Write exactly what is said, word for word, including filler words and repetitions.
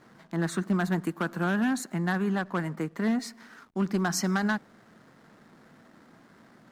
En las últimas veinticuatro horas, en Ávila cuarenta y tres, última semana